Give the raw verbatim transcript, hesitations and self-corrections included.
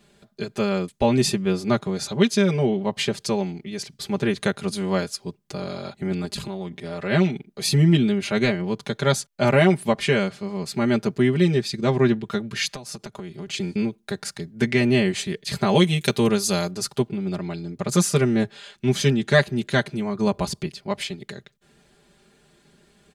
Это вполне себе знаковое событие. Ну, вообще, в целом, если посмотреть, как развивается вот а, именно технология эй ар эм, семимильными шагами. Вот как раз эй ар эм вообще с момента появления всегда вроде бы как бы считался такой очень, ну, как сказать, догоняющей технологией, которая за десктопными нормальными процессорами, ну, все никак, никак не могла поспеть. Вообще никак.